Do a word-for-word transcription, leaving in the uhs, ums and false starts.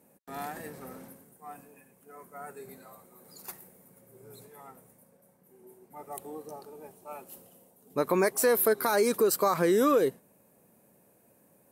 Ah, eso, jogar aqui não. Uma gabuza atravessada. Mas como é que você foi cair com esse carro aí, ué?